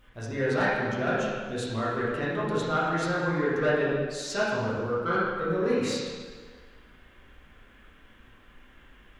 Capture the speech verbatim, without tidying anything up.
As near as I can judge, Miss Margaret Kendall does not resemble your dreaded settlement worker in the least.